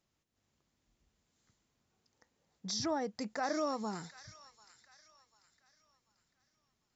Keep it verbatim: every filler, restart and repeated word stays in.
джой ты корова